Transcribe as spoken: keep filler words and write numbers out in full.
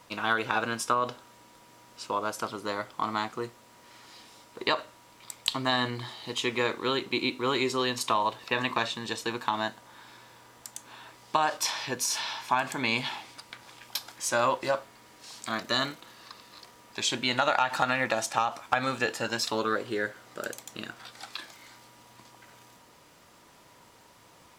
I mean, I already have it installed, so all that stuff is there automatically. But yep, and then it should get really be really easily installed. If you have any questions, just leave a comment. But it's fine for me. So yep. All right, then there should be another icon on your desktop. I moved it to this folder right here, but yeah.